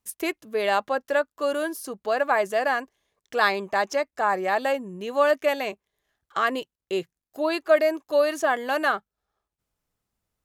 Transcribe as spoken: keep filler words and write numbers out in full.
वेवस्थीत वेळापत्रक करून सुपरवायझरान क्लायंटाचें कार्यालय निवळ केलें आनी एक्कूय कडेन कोयर सांडलो ना.